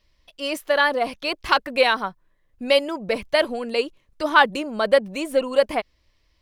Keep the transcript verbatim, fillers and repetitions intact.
ਇਸ ਤਰ੍ਹਾਂ ਰਹਿ ਕੇ ਥੱਕ ਗਿਆ ਹਾਂ! ਮੈਨੂੰ ਬਿਹਤਰ ਹੋਣ ਲਈ ਤੁਹਾਡੀ ਮਦਦ ਦੀ ਜ਼ਰੂਰਤ ਹੈ!